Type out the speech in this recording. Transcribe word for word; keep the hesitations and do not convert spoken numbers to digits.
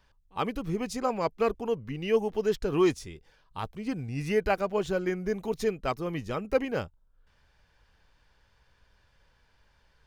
আমি তো ভেবেছিলাম আপনার কোনও বিনিয়োগ উপদেষ্টা রয়েছে। আপনি যে নিজে টাকাপয়সা লেনদেন করছেন তা তো আমি জানতামই না!